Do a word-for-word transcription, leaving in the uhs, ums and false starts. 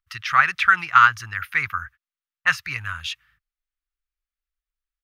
to try to turn the odds in their favor, espionage.